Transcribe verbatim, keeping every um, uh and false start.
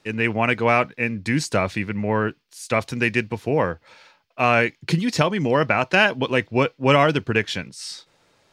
and they want to go out and do stuff, even more stuff than they did before. Uh, can you tell me more about that? What like what what are the predictions?